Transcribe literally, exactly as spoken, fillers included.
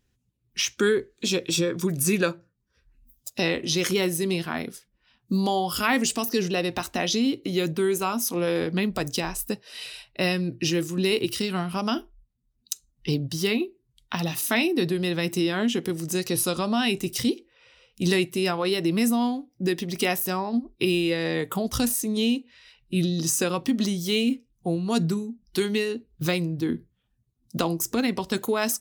je peux, je, je vous le dis là, euh, j'ai réalisé mes rêves. Mon rêve, je pense que je vous l'avais partagé il y a deux ans sur le même podcast. Euh, je voulais écrire un roman. Eh bien, à la fin de deux mille vingt et un, je peux vous dire que ce roman est écrit. Il a été envoyé à des maisons de publication et euh, contresigné. Il sera publié au mois d'août deux mille vingt-deux. Donc, c'est pas n'importe quoi